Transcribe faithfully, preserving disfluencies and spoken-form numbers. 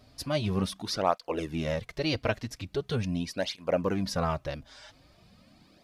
Mají v Rusku salát Olivier, který je prakticky totožný s naším bramborovým salátem.